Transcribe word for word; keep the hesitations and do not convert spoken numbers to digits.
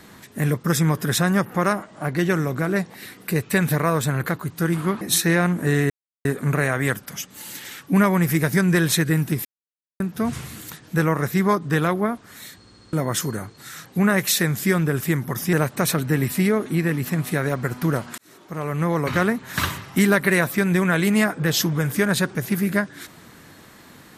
en los próximos tres años para aquellos locales que estén cerrados en el casco histórico sean eh, reabiertos. Una bonificación del setenta y cinco por ciento de los recibos del agua y la basura. Una exención del cien por ciento de las tasas de licío y de licencia de apertura para los nuevos locales y la creación de una línea de subvenciones específicas